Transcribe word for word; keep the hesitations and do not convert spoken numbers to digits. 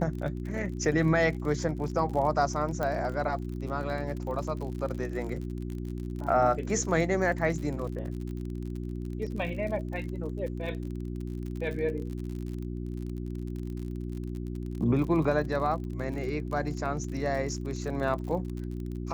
चलिए मैं एक क्वेश्चन पूछता हूँ, बहुत आसान सा है, अगर आप दिमाग लगाएंगे थोड़ा सा तो उत्तर दे देंगे। हाँ हाँ, आ, किस बिल्कुल। महीने में अट्ठाईस दिन होते हैं? किस महीने में अट्ठाईस दिन होते हैं? Feb February. बिल्कुल गलत जवाब। मैंने एक बार ही चांस दिया है इस क्वेश्चन में आपको।